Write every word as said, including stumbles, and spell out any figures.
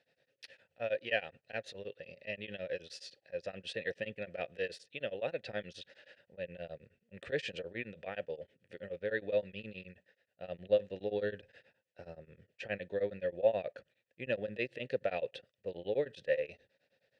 Uh, yeah, absolutely. And you know, as as I'm just sitting here thinking about this, you know, a lot of times when um, when Christians are reading the Bible, v- you know, very well-meaning, um, love the Lord, um, trying to grow in their walk, you know, when they think about the Lord's Day,